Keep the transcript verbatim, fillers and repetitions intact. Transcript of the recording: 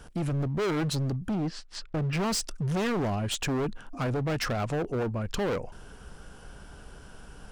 Even the birds and the beasts adjust their lives to it, either by travel or by toil.